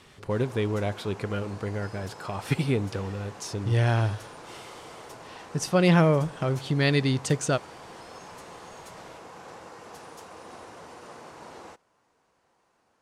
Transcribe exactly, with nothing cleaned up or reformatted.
supportive. They would actually come out and bring our guys coffee and donuts. And yeah. It's funny how, how humanity ticks up.